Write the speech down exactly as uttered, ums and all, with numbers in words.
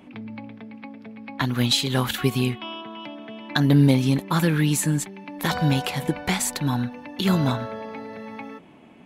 And when she loved with you, and a million other reasons that make her the best mum, your mum.